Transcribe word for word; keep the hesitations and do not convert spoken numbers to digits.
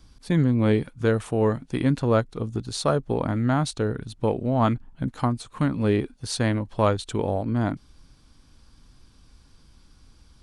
Seemingly, therefore, the intellect of the disciple and master is but one, and consequently the same applies to all men.